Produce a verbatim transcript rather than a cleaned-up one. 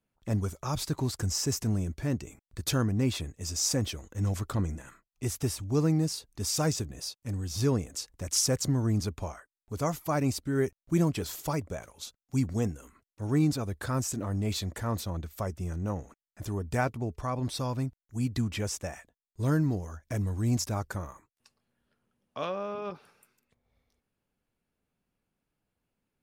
And with obstacles consistently impending, determination is essential in overcoming them. It's this willingness, decisiveness, and resilience that sets Marines apart. With our fighting spirit, we don't just fight battles, we win them. Marines are the constant our nation counts on to fight the unknown. And through adaptable problem solving, we do just that. Learn more at marines dot com. Uh,